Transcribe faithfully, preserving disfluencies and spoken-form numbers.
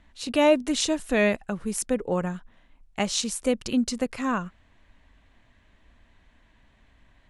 She gave the chauffeur a whispered order as she stepped into the car.